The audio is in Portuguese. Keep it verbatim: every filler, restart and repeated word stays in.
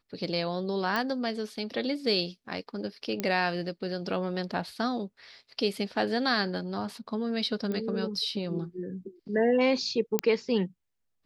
porque ele é ondulado, mas eu sempre alisei. Aí quando eu fiquei grávida, depois entrou a amamentação, fiquei sem fazer nada. Nossa, como mexeu também com a minha Minha autoestima. filha. Mexe, porque assim.